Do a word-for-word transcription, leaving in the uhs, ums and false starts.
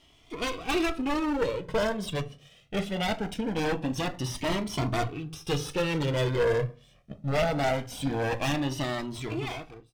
I have no qualms with if an opportunity opens up to scam somebody, to scam, you know, your Walmarts, your Amazons, your yeah. whoever.